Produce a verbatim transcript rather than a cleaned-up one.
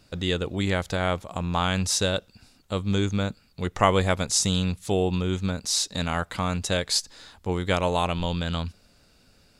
idea that we have to have a mindset of movement. We probably haven't seen full movements in our context, but we've got a lot of momentum.